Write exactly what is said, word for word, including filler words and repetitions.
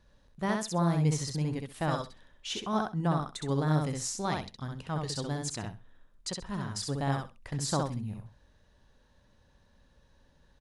That's why Missus Mingott felt she ought not to allow this slight on Countess Olenska to pass without consulting you.